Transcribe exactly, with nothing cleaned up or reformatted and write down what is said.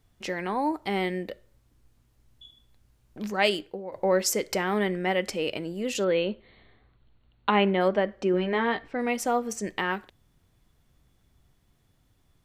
journal and write or, or sit down and meditate. And usually I know that doing that for myself is an act